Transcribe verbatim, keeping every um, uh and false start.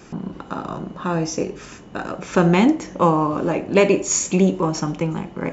um how I say uh ferment or like let it sleep or something like right